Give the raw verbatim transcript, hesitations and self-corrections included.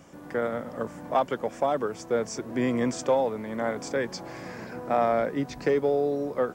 Uh, or optical fibers that's being installed in the United States. Uh, each cable or